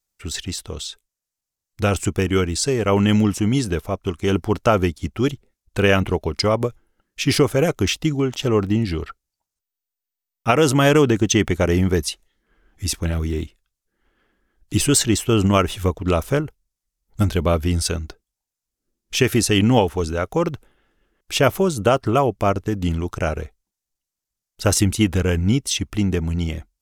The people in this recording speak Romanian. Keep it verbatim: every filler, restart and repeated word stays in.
Iisus Hristos. Dar superiorii săi erau nemulțumiți de faptul că el purta vechituri, trăia într-o cocioabă și își oferea câștigul celor din jur. Arăți mai rău decât cei pe care îi înveți, îi spuneau ei. Iisus Hristos nu ar fi făcut la fel? Întreba Vincent. Șefii săi nu au fost de acord și a fost dat la o parte din lucrare. S-a simțit rănit și plin de mânie.